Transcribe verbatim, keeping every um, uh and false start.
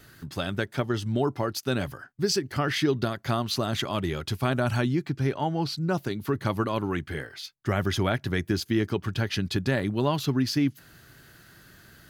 plan that covers more parts than ever. Visit carshield.com slash audio to find out how you could pay almost nothing for covered auto repairs. Drivers who activate this vehicle protection today will also receive